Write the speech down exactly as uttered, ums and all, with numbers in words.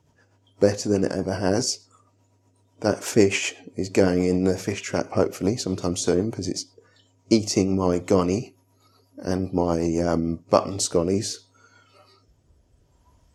better than it ever has. That fish is going in the fish trap hopefully sometime soon, because it's eating my gonny and my um, button sconnies.